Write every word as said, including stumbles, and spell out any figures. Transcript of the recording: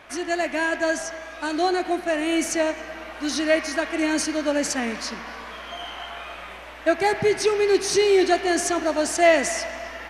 E delegadas à nona Conferência dos Direitos da Criança e do Adolescente. Eu quero pedir um minutinho de atenção para vocês,